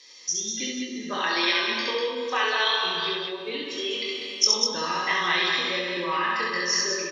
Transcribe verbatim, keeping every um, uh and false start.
Siegen über Alejandro Falla und Jojo Wilfried, sogar erreichte der Kroate das Viertelfinale.